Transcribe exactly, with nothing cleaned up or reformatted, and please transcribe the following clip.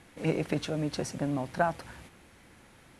efetivamente recebendo maltrato,